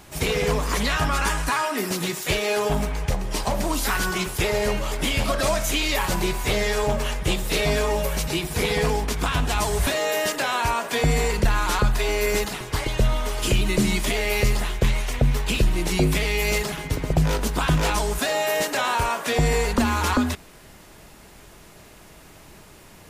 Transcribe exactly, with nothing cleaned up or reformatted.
Feel, I'm around town in the field. Oh, push on the field. We go to tea and the field. The field, the field. Panda uvenda, venda, venda. In the field, in the field. Panda uvenda, venda.